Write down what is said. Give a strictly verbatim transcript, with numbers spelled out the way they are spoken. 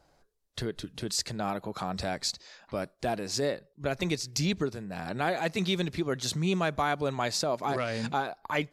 to, to, to its canonical context, but that is it. But I think it's deeper than that. And I, I think even to people who are just me, my Bible, and myself, I, right. I, I